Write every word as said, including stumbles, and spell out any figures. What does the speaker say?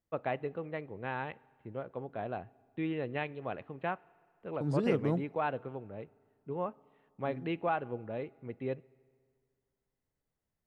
Và cái tiến công nhanh của Nga ấy thì nó lại có một cái là tuy là nhanh nhưng mà lại không chắc. Tức là không có thể mày đi qua được cái vùng đấy. Đúng không? Mày ừ. đi qua được vùng đấy, mày tiến.